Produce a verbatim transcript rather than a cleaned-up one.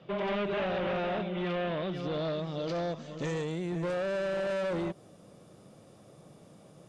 دارم یا زهرا ای وای